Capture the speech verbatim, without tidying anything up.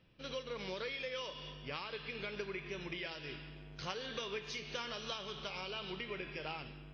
கொள்ற முறையிலேயோ யாருக்கும் கண்டுபிடிக்க முடியாது. கல்ப வச்சுத்தான் அல்லாஹு தஆலா முடிவெடுக்கிறான்.